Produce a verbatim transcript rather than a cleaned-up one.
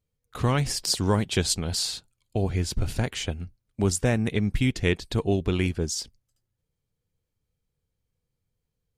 Christ's righteousness, or his perfection, was then imputed to all believers.